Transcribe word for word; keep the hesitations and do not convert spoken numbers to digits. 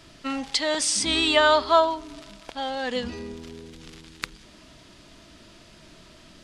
To see your home,